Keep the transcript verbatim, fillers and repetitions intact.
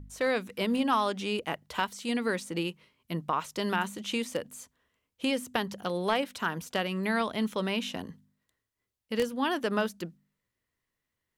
Professor of Immunology at Tufts University in Boston, Massachusetts. He has spent a lifetime studying neural inflammation. It is one of the most